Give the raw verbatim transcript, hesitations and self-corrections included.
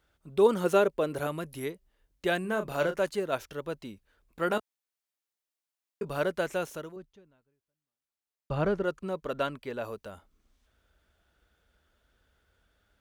दोन हजार पंधरा मध्ये त्यांना भारताचे राष्ट्रपती प्रणब मुखर्जी यांनी भारताचा सर्वोच्च नागरी सन्मान भारतरत्न प्रदान केला होता.